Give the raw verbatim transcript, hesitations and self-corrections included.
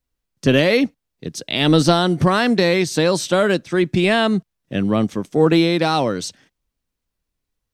Today, it's Amazon Prime Day. Sales start at three p.m. and run for forty-eight hours.